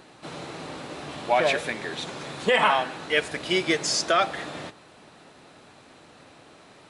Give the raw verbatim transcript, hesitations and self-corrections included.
Watch okay. your fingers. Yeah. Um, if the key gets stuck,